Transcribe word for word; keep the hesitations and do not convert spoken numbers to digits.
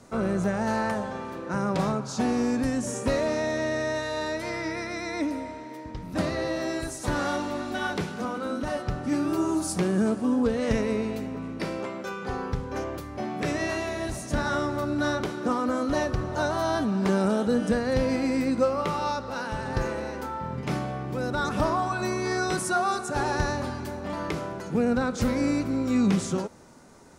I want you to stay. This time I'm not gonna let you slip away. This time I'm not gonna let another day go by without holding you so tight, without treating you so